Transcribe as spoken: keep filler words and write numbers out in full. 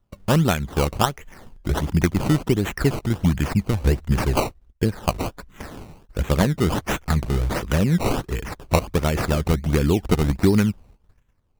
Online-Vortrag, der sich mit der Geschichte des christlich-jüdischen Verhältnisses befasst. Referent ist Andreas Renz, er ist Fachbereichsleiter Dialog der Religionen